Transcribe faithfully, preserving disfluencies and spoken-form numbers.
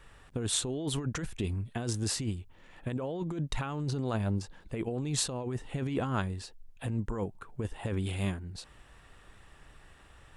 Their souls were drifting as the sea, and all good towns and lands they only saw with heavy eyes and broke with heavy hands.